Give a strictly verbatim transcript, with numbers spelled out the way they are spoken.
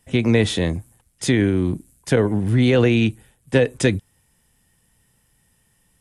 recognition to to really to, to